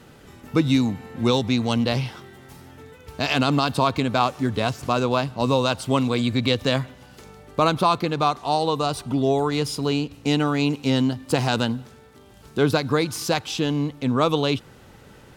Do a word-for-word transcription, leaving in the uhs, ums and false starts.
but you will be one day. And I'm not talking about your death, by the way, although that's one way you could get there. But I'm talking about all of us gloriously entering into heaven. There's that great section in Revelation